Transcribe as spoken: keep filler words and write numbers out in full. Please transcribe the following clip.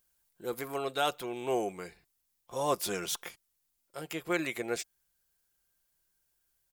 Le avevano dato un nome, Ozersk. Anche quelli che nascevano